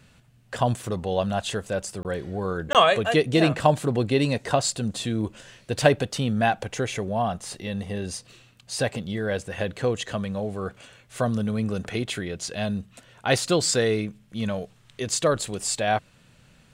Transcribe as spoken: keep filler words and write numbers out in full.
comfortable. I'm not sure if that's the right word. No, I, but get, I, getting yeah. comfortable, getting accustomed to the type of team Matt Patricia wants in his second year as the head coach coming over from the New England Patriots. And I still say, you know, it starts with staff.